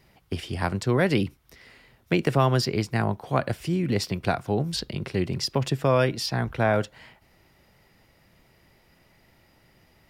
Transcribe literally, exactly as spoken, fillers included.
if you haven't already. Meet the Farmers is now on quite a few listening platforms, including Spotify, SoundCloud,